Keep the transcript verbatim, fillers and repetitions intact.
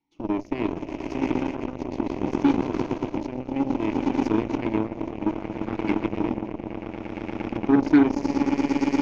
su deseo, simplemente lanza sus instintos, no se rinde, se deja llevar por el lugar que tiene dentro. Entonces,